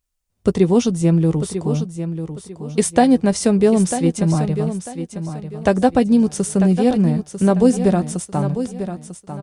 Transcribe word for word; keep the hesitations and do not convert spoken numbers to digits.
потревожит землю русскую, и станет на всем белом свете марево. Тогда поднимутся сыны верные, на бой сбираться станут.